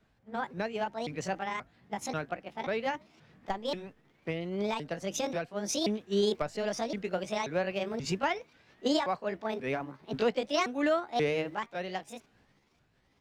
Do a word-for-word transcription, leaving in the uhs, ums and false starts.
no, nadie va a poder ingresar para la zona del Parque Ferreira. También en la intersección de Alfonsín y Paseo de los Olímpicos, que será el albergue municipal, y abajo del puente, digamos. En todo este triángulo eh, va a estar el acceso